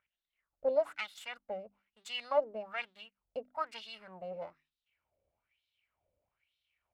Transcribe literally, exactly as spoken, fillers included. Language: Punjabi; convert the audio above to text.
ਉਹ ਐਸ਼ਰ ਤੋਂ ਜੀਨੋ ਗੂਗਲ ਦੀ ਇੱਕੋ ਜਿਹੀ ਹੁੰਦੀ ਹੈ।